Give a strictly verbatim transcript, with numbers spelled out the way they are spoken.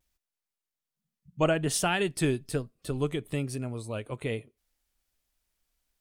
But I decided to to to look at things, and it was like, okay,